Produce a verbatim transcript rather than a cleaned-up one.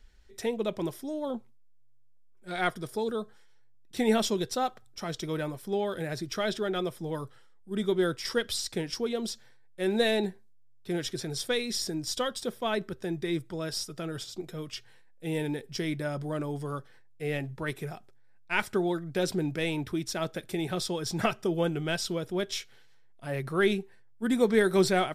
Tangled up on the floor uh, after the floater. Kenny Hustle gets up, tries to go down the floor, and as he tries to run down the floor, Rudy Gobert trips Kenrich Williams, and then Kenrich gets in his face and starts to fight, but then Dave Bliss, the Thunder assistant coach, and J-Dub run over and break it up. Afterward, Desmond Bane tweets out that Kenny Hustle is not the one to mess with, which I agree. Rudy Gobert goes out